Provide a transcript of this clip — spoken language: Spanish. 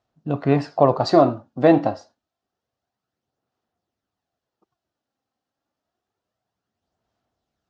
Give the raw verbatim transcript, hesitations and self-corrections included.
Lo que es colocación, ventas.